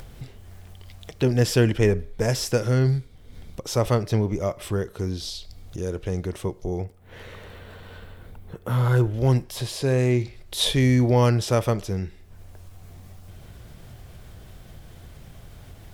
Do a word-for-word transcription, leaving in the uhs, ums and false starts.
Don't necessarily play the best at home, but Southampton will be up for it because, yeah, they're playing good football. I want to say two one Southampton.